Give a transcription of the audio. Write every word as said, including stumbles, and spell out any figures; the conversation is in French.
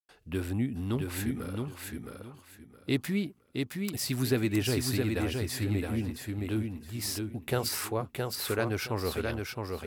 devenu non-fumeur. Non et puis, et puis, si vous avez déjà si essayé, vous avez déjà essayé une, fumer deux, dix ou quinze fois, quinze cela ne change rien. Cela ne change rien.